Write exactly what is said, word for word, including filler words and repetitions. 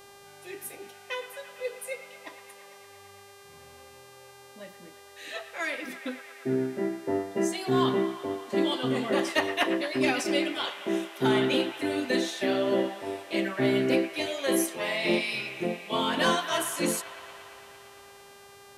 Boots and cats and boots and cats. Play for me. Alright. Sing along. You won't know the words. Here we go. Just made them up. Punning through the show in a ridiculous way. One of us is